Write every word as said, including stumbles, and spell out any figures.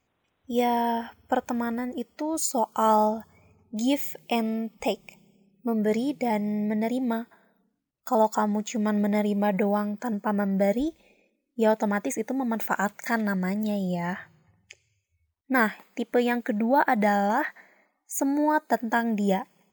Ya, pertemanan itu soal give and take, memberi dan menerima. Kalau kamu cuman menerima doang tanpa memberi, ya otomatis itu memanfaatkan namanya ya. Nah, tipe yang kedua adalah semua tentang dia.